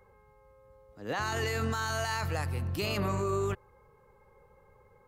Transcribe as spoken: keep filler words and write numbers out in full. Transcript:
Well, I live my life like a game of roulette.